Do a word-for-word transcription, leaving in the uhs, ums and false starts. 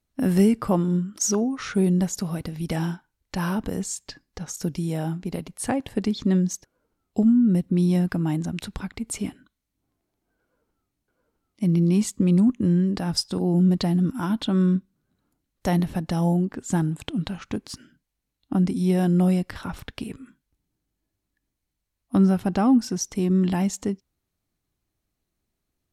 Willkommen, so schön, dass du heute wieder da bist, dass du dir wieder die Zeit für dich nimmst, um mit mir gemeinsam zu praktizieren. In den nächsten Minuten darfst du mit deinem Atem deine Verdauung sanft unterstützen und ihr neue Kraft geben. Unser Verdauungssystem leistet